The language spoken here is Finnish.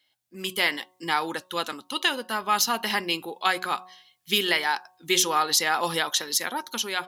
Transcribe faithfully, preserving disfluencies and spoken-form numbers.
miten nämä uudet tuotannot toteutetaan, vaan saa tehdä niin kuin aika villejä visuaalisia ohjauksellisia ratkaisuja,